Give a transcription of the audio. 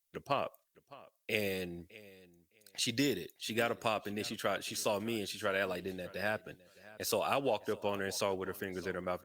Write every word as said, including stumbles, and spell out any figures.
the pop. And she did it. She got a pop, and then she tried, she saw me, and she tried to act like it didn't have to happen. And so I walked up on her and saw her with her fingers in her mouth.